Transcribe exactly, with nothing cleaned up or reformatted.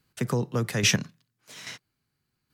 location.